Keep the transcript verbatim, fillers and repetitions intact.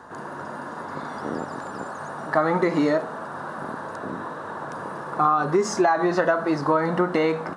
Coming to here, uh, this LabVIEW setup is going to take